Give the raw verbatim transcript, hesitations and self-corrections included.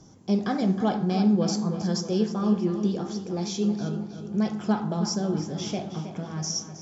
An unemployed man was on Thursday found guilty of slashing a nightclub bouncer with a shattered of glass.